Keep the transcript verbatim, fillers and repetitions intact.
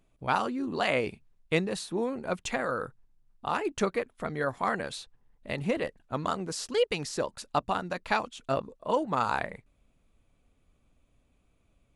While you lay in the swoon of terror, I took it from your harness and hid it among the sleeping silks upon the couch of Oh My.